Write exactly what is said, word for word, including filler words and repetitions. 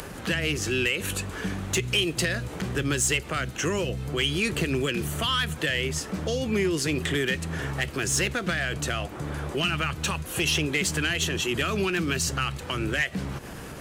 days left to enter the Mazeppa draw, where you can win five days, all meals included, at Mazeppa Bay Hotel, one of our top fishing destinations. You don't want to miss out on that.